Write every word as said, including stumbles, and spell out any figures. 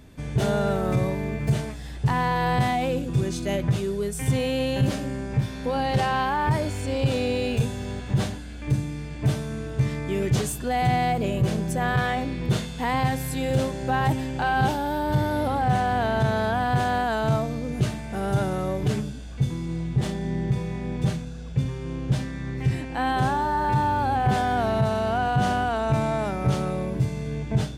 Oh, I wish that you would see what I see. You're just letting time pass you by. Oh, oh, oh, oh.